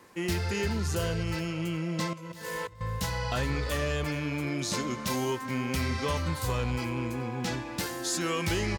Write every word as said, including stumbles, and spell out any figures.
tiến dần. Anh em giữ cuộc góp phần sửa mình